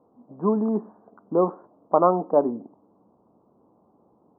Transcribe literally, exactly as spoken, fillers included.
Julius loves Panang Curry.